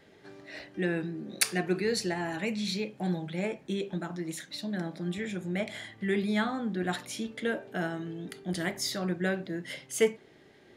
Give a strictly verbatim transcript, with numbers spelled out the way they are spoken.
Le, la blogueuse l'a rédigé en anglais et en barre de description, bien entendu, je vous mets le lien de l'article euh, en direct sur le blog de cette